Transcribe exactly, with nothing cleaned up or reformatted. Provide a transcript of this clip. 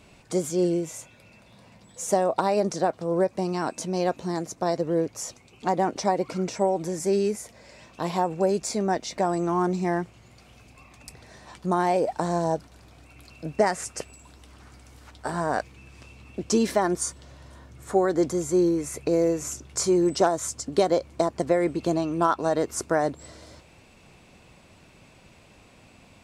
disease. So I ended up ripping out tomato plants by the roots. I don't try to control disease. I have way too much going on here. My uh, best uh, defense for the disease is to just get it at the very beginning, not let it spread.